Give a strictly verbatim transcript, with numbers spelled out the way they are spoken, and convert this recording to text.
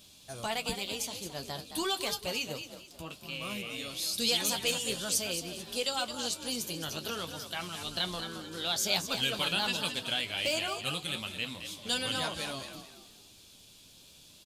para que lleguéis a Gibraltar. Tú lo que has pedido, porque ay, Dios, tú llegas Dios, a pedir, no sé, quiero a Bruce Springsteen, nosotros lo buscamos, lo encontramos, lo aseamos. Lo importante es lo que traiga ella, pero no lo que le mandemos. No, no, no. Ya, pero